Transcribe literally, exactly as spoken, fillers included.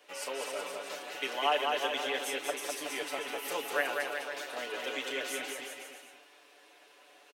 Soul Effect to be live in the W G X C studio talking to Phil Brown during the W G X C